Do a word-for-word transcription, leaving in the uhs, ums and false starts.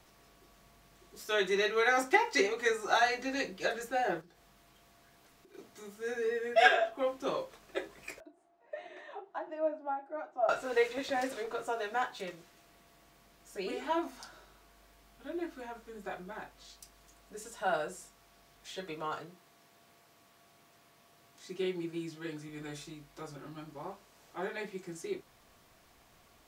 So I did it when I was catching because I didn't understand. Crop top. I think it was my crop top. So they just show us that we've got something matching. See? We have, I don't know if we have things that match. This is hers. Should be mine. She gave me these rings even though she doesn't remember. I don't know if you can see it.